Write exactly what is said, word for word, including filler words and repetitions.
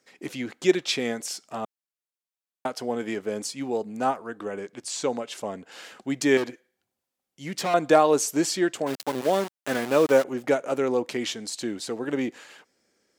If you get a chance um, out to one of the events, you will not regret it. It's so much fun. We did Utah and Dallas this year, twenty twenty-one, and I know that we've got other locations too. So we're going to be